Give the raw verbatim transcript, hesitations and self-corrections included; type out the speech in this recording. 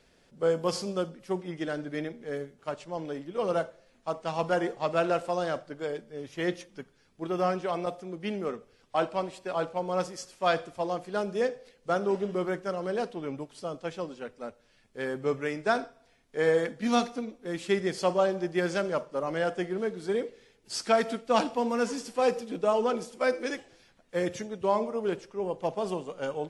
Basın da çok ilgilendi benim e, kaçmamla ilgili olarak. Hatta haber haberler falan yaptık, e, e, şeye çıktık. Burada daha önce anlattığımı bilmiyorum. Alpan işte Alpan Maras istifa etti falan filan diye. Ben de o gün böbrekten ameliyat oluyorum. dokuz tane taş alacaklar e, böbreğinden. E, bir baktım e, şey diye sabahleyin de diyazem yaptılar. Ameliyata girmek üzereyim. Sky Türk'te Alpan Maras istifa etti diyor. Daha ulan istifa etmedik. E, çünkü Doğan grubuyla Çukurova papaz oldu.